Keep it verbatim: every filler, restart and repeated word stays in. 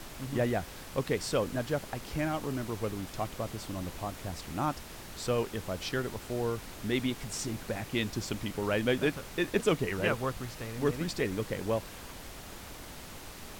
Mm-hmm. Yeah, yeah. Okay, so now, Jeff, I cannot remember whether we've talked about this one on the podcast or not. So if I've shared it before, maybe it can sink back into some people, right? It, it, it's okay, right? Yeah, worth restating. Worth maybe. restating. Okay, well,